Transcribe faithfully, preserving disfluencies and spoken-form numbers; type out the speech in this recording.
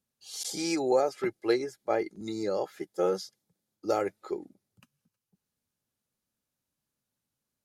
He was replaced by Neophytos Larkou.